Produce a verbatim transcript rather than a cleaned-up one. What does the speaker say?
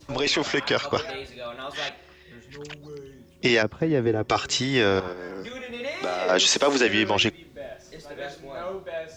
Ça me réchauffe le cœur, quoi. Et après, il y avait la partie, euh, bah, je sais pas, vous aviez mangé